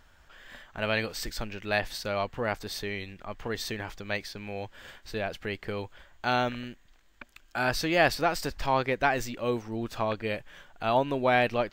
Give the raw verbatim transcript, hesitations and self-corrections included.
And I've only got six hundred left, so I'll probably have to soon. I'll probably soon have to make some more. So yeah, that's pretty cool. Um, uh, so yeah, so that's the target. That is the overall target. Uh, on the way, I'd like